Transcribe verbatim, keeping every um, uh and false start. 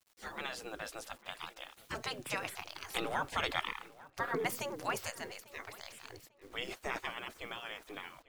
Herman is in the business of big ideas. Of big Jewish ideas. And we're pretty good at it. But we're missing voices in these conversations. We have enough humility to know